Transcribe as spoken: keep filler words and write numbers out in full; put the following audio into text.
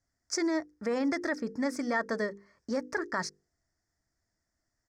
അച്ഛന് വേണ്ടത്ര ഫിറ്റ്നസ് ഇല്ലാത്തത് എത്ര കഷ്ട